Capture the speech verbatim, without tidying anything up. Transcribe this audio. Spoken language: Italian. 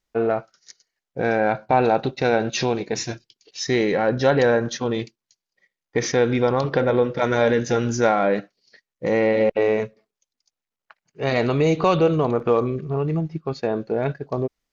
palla, eh, a palla tutti arancioni, che se- sì, ah, gialli arancioni che servivano anche ad allontanare le zanzare. Eh, eh, non mi ricordo il nome, però me lo dimentico sempre, anche quando